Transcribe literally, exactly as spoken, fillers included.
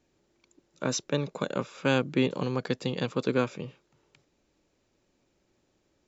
I spent quite a fair bit on marketing and photography.